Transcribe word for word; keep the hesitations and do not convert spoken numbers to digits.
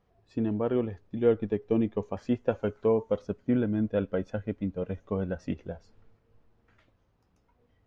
Sin embargo, el estilo arquitectónico fascista afectó perceptiblemente al paisaje pintoresco de las islas.